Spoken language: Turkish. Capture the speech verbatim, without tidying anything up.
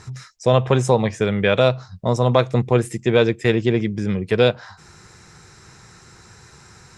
Sonra polis olmak istedim bir ara. Ondan sonra baktım polislik de birazcık tehlikeli gibi bizim ülkede.